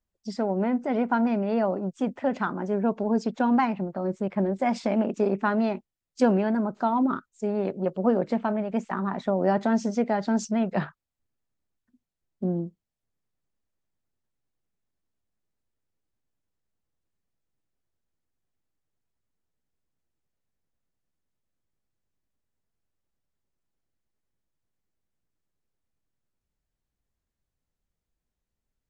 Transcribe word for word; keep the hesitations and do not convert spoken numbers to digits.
就是我们在这方面没有一技特长嘛，就是说不会去装扮什么东西，可能在审美这一方面就没有那么高嘛，所以也不会有这方面的一个想法，说我要装饰这个装饰那个。嗯。